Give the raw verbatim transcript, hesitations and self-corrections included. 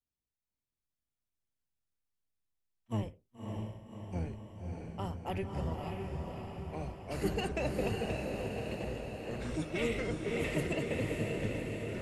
うん。はい。はい。あ、歩くのが。あ、歩くのが。